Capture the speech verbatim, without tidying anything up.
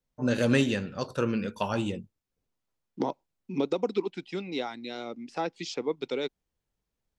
نغميا اكتر من ايقاعيا. ما ما ده برضو الاوتو تيون يعني مساعد فيه الشباب بطريقه